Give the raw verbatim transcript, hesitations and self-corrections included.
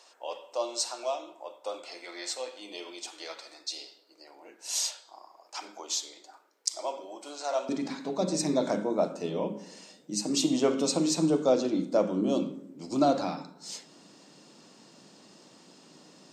어떤 상황, 어떤 배경에서 이 내용이 전개가 되는지 이 내용을 어, 담고 있습니다. 아마 모든 사람들이 다 똑같이 생각할 것 같아요. 이 삼십이 절부터 삼십삼 절까지를 읽다 보면 누구나 다